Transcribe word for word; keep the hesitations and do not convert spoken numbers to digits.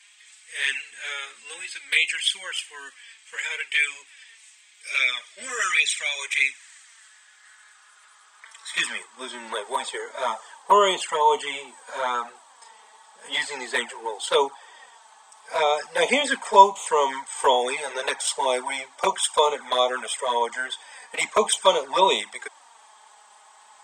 And uh, Louie's a major source for, for how to do uh, horary astrology. Excuse me, losing my voice here. Uh, horary astrology um, using these ancient rules. So, uh, now here's a quote from Frawley on the next slide, where he pokes fun at modern astrologers, and he pokes fun at Lilly because